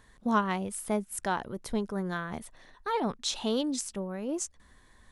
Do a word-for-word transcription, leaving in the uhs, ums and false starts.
"Why," said Scott with twinkling eyes, "I don't change stories.